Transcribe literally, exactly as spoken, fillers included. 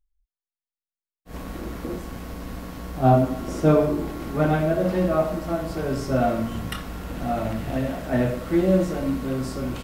Um, so when I meditate, oftentimes there's um, uh, I, I have kriyas and there's sort of